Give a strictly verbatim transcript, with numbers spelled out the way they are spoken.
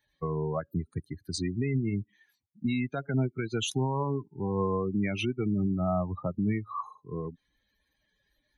от них каких-то заявлений. И так оно и произошло неожиданно на выходных.